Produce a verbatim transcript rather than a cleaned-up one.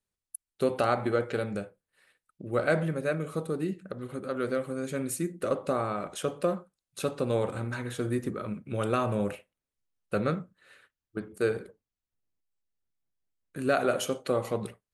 تقعد تعبي بقى الكلام ده. وقبل ما تعمل الخطوة دي، قبل الخط- قبل ما تعمل الخطوة دي عشان نسيت، تقطع شطة. شطة نار، أهم حاجة الشطة دي تبقى مولعة نار. تمام. بت... لا لا، شطة خضراء.